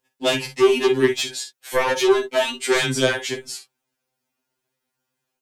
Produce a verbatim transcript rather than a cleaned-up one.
like data breaches, fraudulent bank transactions,